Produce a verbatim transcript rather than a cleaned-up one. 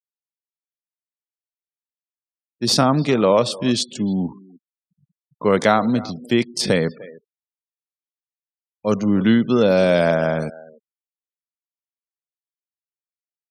Det samme gælder også, hvis du går i gang med dit vægttab, og du i løbet af